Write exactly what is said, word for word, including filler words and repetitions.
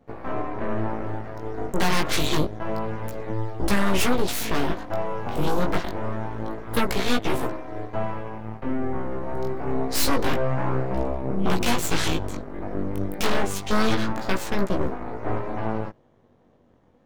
Dans la prairie, de jolies fleurs, libres, au gré du vent. Soudain, le gars s'arrête et inspire profondément.